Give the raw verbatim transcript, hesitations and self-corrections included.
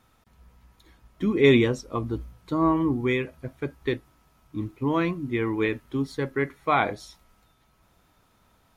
Two areas of the town were affected, implying there were two separate fires.